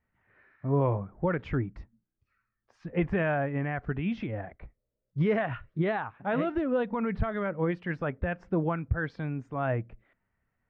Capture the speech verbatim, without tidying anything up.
Oh, what a treat. It's, it's uh, an aphrodisiac. Yeah, yeah. I, I love that, like, when we talk about oysters, like, that's the one person's, like,